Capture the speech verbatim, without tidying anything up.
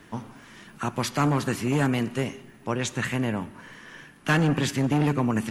apostamos decididamente por este género tan imprescindible como necesario.